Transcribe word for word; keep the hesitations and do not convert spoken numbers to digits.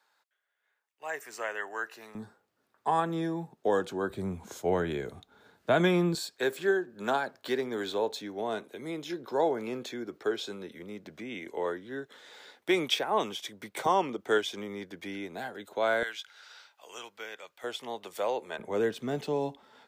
Life is either working on you or it's working for you. That means if you're not getting the results you want, it means you're growing into the person that you need to be, or you're being challenged to become the person you need to be, and that requires a little bit of personal development, whether it's mental,